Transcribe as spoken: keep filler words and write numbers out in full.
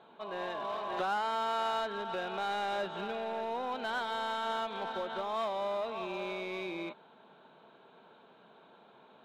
قلب مجنونم خدایی